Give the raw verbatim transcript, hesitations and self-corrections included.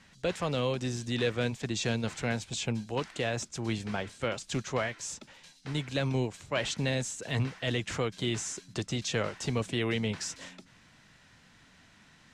But for now, this is the eleventh edition of Transmission Broadcast with my first two tracks, Nick Glamour Freshness and Electro Kiss, The Teacher Timothy remix.